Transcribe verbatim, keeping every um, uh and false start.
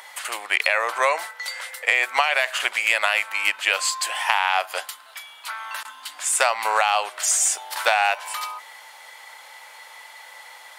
through the aerodrome. It might actually be an idea just to have some routes that